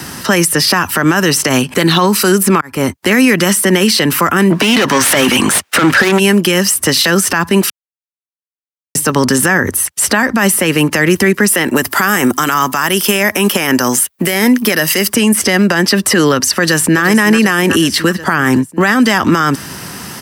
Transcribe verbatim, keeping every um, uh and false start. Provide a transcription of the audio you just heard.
place to shop for Mother's Day than Whole Foods Market. They're your destination for unbeatable savings, from premium gifts to show-stopping desserts. Start by saving thirty-three percent with Prime on all body care and candles. Then get a fifteen stem bunch of tulips for just nine ninety-nine each with Prime. Round out Mom's